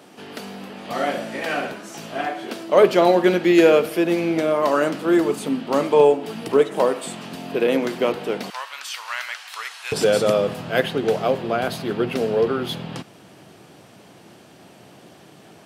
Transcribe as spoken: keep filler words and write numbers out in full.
All right, hands, action. All right, John, we're going to be uh, fitting uh, our M three with some Brembo brake parts today, and we've got the carbon ceramic brake discs that uh, actually will outlast the original rotors